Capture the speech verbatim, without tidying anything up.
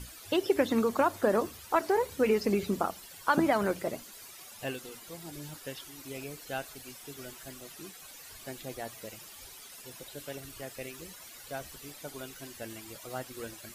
एक ही प्रश्न को क्रॉप करो और तुरंत वीडियो सोल्यूशन पाओ। अभी डाउनलोड करें। हेलो दोस्तों, हमें यहाँ प्रश्न दिया गया है चार सौ बीस के गुणनखंडों की संख्या ज्ञात करें। तो सबसे पहले हम क्या करेंगे, चार सौ बीस का गुणनखंड कर लेंगे, अभाज्य गुणनखंड।